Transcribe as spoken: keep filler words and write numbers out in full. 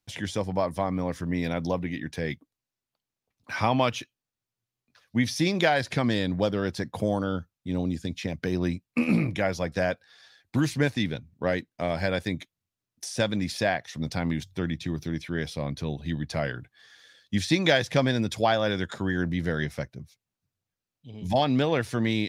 ask yourself about Von Miller for me, and I'd love to get your take. How much we've seen guys come in, whether it's at corner, you know, when you think Champ Bailey, guys like that, Bruce Smith even, right, uh, had, I think, seventy sacks from the time he was thirty-two or thirty-three, I saw, until he retired. You've seen guys come in in the twilight of their career and be very effective. Mm-hmm. Von Miller, for me,